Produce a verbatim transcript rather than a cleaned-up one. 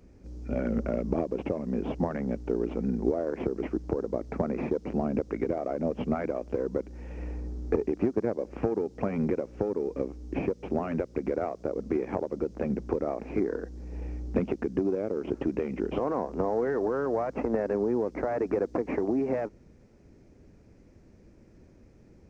Uh, uh, Bob was telling me this morning that there was a wire service report about twenty ships lined up to get out. I know it's night out there, but if you could have a photo plane get a photo of ships lined up to get out, that would be a hell of a good thing to put out here. Think you could do that, or is it too dangerous? No, no, no. We're we're watching that, and we will try to get a picture. We have